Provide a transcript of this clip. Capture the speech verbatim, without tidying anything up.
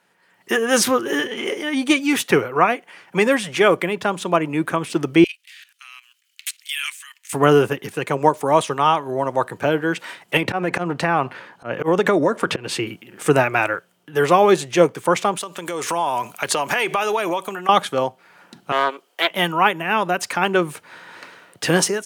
This was, you get used to it, right? I mean, there's a joke. Anytime somebody new comes to the beat, for whether they, if they come work for us or not, or one of our competitors, anytime they come to town, uh, or they go work for Tennessee, for that matter, there's always a joke. The first time something goes wrong, I tell them, hey, by the way, welcome to Knoxville. Um, and, and right now, that's kind of Tennessee. That's